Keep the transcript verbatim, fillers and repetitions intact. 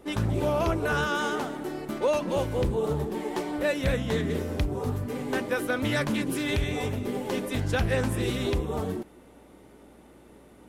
nikuona oh oh oh oh hey hey hey natazamia kiti kiti cha enzi